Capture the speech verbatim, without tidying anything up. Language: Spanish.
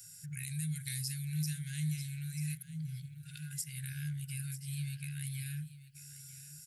Aprende porque a veces uno se amaña y uno dice, ah, será, me quedo aquí, me quedo allá.